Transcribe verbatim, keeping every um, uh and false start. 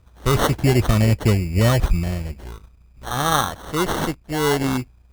First Security Financial Wealth Manager. Ah, First Security